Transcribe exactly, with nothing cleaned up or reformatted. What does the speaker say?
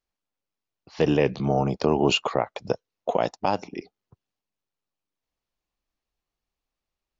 The lead monitor was cracked quite badly.